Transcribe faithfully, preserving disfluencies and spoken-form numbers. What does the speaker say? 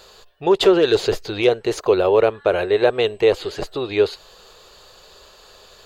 Muchos de los estudiantes colaboran paralelamente a sus estudios